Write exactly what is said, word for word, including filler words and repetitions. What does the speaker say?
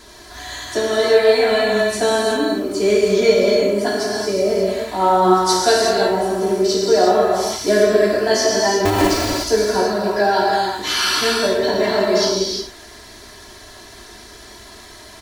정말 여러분 우선 제이의 인상축제 어, 축하드리라고 말씀드리고 싶고요. 여러분의 끝나시는 날 축제를 가보니까 많은 걸 판매하고 계십니다.